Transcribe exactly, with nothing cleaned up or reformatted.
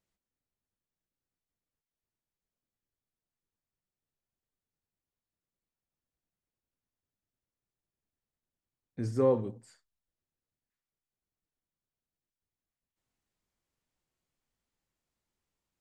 الضابط.